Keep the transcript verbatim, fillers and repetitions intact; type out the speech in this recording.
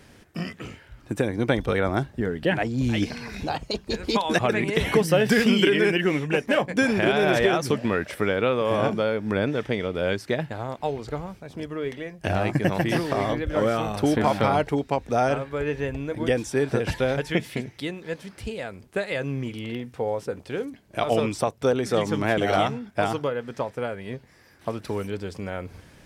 Du tjener ikke noe penger på det greiene? Gjør du ikke? Nei. Nei. Faen, har det kostet fire hundre kroner for billetten, jo. Ja, jeg har solgt merch for dere, og det ble en del penger av det, husker jeg. Ja, alle skal ha. Det er så mye blodigler. Ja, ikke sant. Oh, ja. To papp her, to papp der. Ja, bare renner bort. Genser, tørste. Jeg tror vi fikk inn, vet du, vi tjente en mill på sentrum. Ja, altså, omsatte liksom, liksom hele greia. Ja. Og så bare betalte regninger. Hadde to hundre tusen igjen.